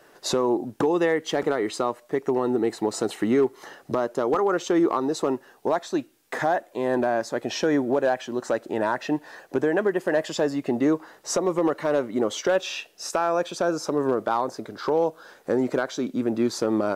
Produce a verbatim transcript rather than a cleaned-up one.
So go there, check it out yourself, pick the one that makes the most sense for you. But uh, what I want to show you on this one, we'll actually cut, and uh, so I can show you what it actually looks like in action. But there are a number of different exercises you can do. Some of them are kind of, you know, stretch style exercises, some of them are balance and control, and you can actually even do some uh,